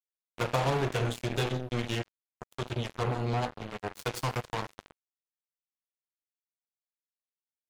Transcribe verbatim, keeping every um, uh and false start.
La parole est à Monsieur David Douillet, pour soutenir l'amendement numéro sept cent quatre-vingt-dix.